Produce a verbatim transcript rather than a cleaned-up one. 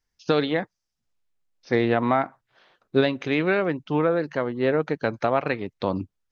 historia se llama La increíble aventura del caballero que cantaba reggaetón.